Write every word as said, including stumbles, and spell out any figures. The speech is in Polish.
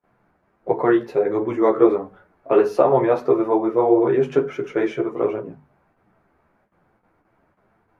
"Okolica jego budziła grozę, ale samo miasto wywoływało jeszcze przykrzejsze wrażenie."